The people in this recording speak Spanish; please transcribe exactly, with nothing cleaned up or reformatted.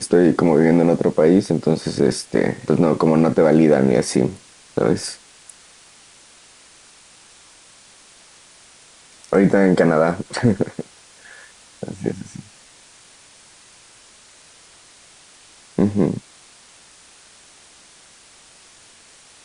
estoy como viviendo en otro país, entonces este, pues no, como no te validan y así, ¿sabes? Ahorita en Canadá. Así es, así. Ujú.